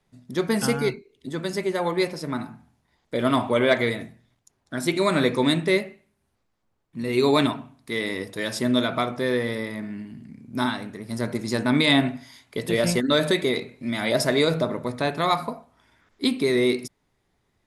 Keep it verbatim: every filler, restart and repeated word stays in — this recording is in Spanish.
Yo pensé Ah, que, yo pensé que ya volvía esta semana, pero no, vuelve la que viene. Así que bueno, le comenté, le digo, bueno, que estoy haciendo la parte de, mm, nada, de inteligencia artificial también, que sí, estoy sí. haciendo esto y que me había salido esta propuesta de trabajo y que de,